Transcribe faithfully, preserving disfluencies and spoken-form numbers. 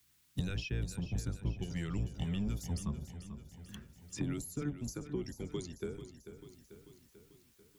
Il achève son concerto pour violon en mille neuf cent cinq. C'est le seul concerto du compositeur